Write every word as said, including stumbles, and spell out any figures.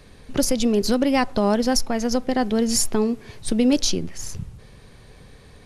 Procedimentos obrigatórios aos quais as operadoras estão submetidas.